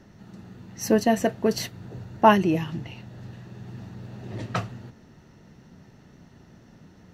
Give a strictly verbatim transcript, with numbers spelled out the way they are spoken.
सोचा सब कुछ पा लिया हमने।